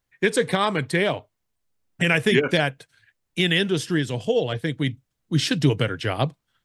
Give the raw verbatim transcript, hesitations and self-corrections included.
It's a common tale. And I think yes. that in industry as a whole, I think we we should do a better job